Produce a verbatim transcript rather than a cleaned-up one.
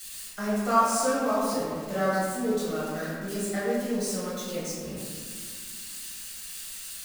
I have thought so often that I was a fool to love her because everything was so much against me.